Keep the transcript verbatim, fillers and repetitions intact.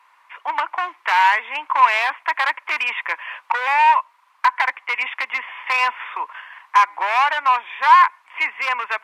uma contagem com esta característica, com a característica de censo. Agora nós já fizemos a